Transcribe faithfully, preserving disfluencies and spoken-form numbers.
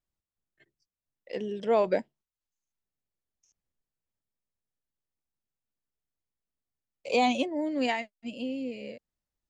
الرابع. يعني ايه نونو؟ يعني ايه؟